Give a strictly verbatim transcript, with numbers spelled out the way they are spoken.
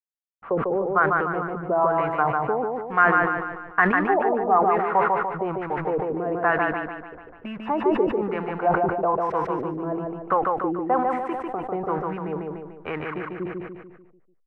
suppose man domestic violence and forced marriage, and even over wey force them for bed marital rape. The targeted demographic health survey in Mali talk say seventy-six percent of women and fifty